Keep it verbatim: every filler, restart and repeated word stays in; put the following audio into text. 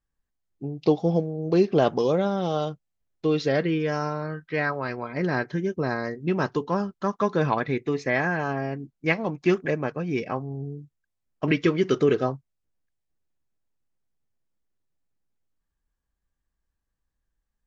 Ừ, tôi cũng không biết là bữa đó ờ, tôi sẽ đi ờ, ra ngoài ngoải, là thứ nhất là nếu mà tôi có có có cơ hội thì tôi sẽ ờ, nhắn ông trước để mà có gì ông ông đi chung với tụi tôi được không?